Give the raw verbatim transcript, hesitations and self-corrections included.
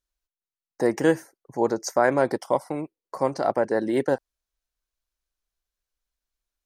Der Griff wurde zweimal getroffen, konnte aber der Leber